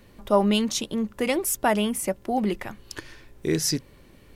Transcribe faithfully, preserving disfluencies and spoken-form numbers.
atualmente em transparência pública? Esse